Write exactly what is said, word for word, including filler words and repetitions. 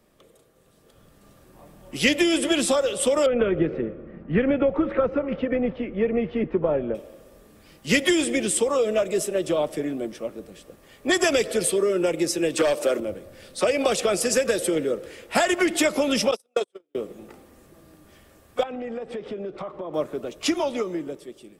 yedi yüz bir soru önergesi yirmi dokuz Kasım iki bin yirmi iki itibariyle yedi yüz bir soru önergesine cevap verilmemiş arkadaşlar. Ne demektir soru önergesine cevap vermemek? Sayın Başkan, size de söylüyorum. Her bütçe konuşmasında söylüyorum. Ben milletvekilini takmam arkadaş. Kim oluyor milletvekili?